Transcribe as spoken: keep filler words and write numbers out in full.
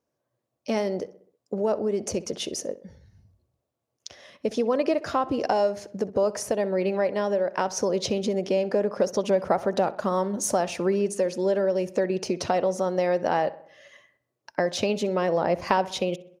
And what would it take to choose it? If you want to get a copy of the books that I'm reading right now that are absolutely changing the game, go to crystal joy crawford dot com slash reads. There's literally thirty-two titles on there that are changing my life, have changed